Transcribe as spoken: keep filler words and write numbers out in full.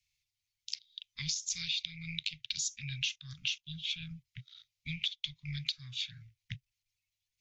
Auszeichnungen gibt es in den Sparten Spielfilm und Dokumentarfilm.